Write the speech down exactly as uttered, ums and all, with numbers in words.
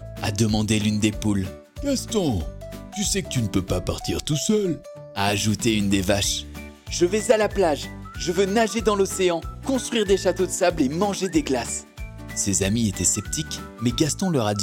a demandé l'une des poules. « Gaston, tu sais que tu ne peux pas partir tout seul ?» a ajouté une des vaches. « Je vais à la plage, je veux nager dans l'océan, construire des châteaux de sable et manger des glaces. » Ses amis étaient sceptiques, mais Gaston leur a dit